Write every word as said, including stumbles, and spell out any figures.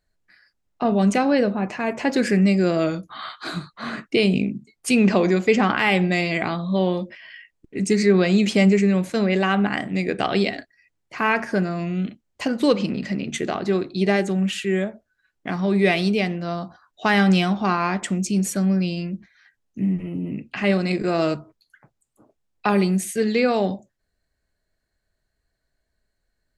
哦，王家卫的话，他他就是那个电影镜头就非常暧昧，然后就是文艺片，就是那种氛围拉满。那个导演，他可能他的作品你肯定知道，就《一代宗师》，然后远一点的《花样年华》《重庆森林》，嗯，还有那个二零四六，